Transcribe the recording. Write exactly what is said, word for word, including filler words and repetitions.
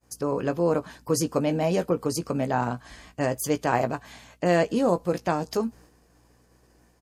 questo lavoro, così come Meyerhold, così come la eh, Tsvetaeva. Eh, io ho portato